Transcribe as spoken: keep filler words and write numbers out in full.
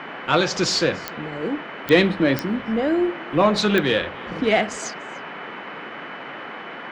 Alistair Sim. No. James Mason. No. Laurence Olivier. Yes.